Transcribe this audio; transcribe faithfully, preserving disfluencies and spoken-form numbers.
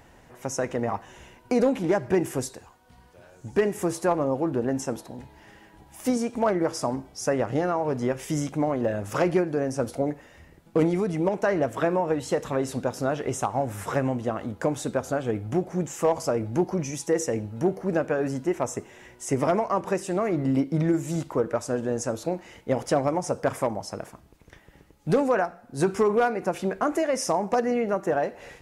face à la caméra. Et donc il y a Ben Foster. Ben Foster dans le rôle de Lance Armstrong. Physiquement il lui ressemble, ça il n'y a rien à en redire. Physiquement il a la vraie gueule de Lance Armstrong. Au niveau du mental, il a vraiment réussi à travailler son personnage et ça rend vraiment bien. Il campe ce personnage avec beaucoup de force, avec beaucoup de justesse, avec beaucoup d'impériosité. Enfin, c'est vraiment impressionnant. Il, il le vit, quoi, le personnage de Lance Armstrong, et on retient vraiment sa performance à la fin. Donc voilà, The Program est un film intéressant, pas dénué d'intérêt.